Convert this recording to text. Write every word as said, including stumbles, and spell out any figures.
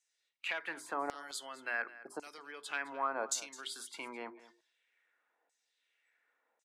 Captain Sonar is one that, it's another real-time one, a team versus team game.